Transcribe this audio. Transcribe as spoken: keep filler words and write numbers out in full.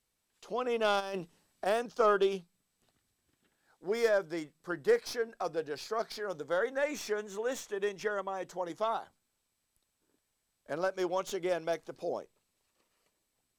twenty-nine, and thirty, we have the prediction of the destruction of the very nations listed in Jeremiah twenty-five. And let me once again make the point.